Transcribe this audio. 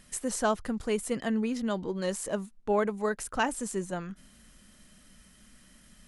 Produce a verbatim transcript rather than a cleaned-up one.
It's the self-complacent unreasonableness of Board of Works classicism.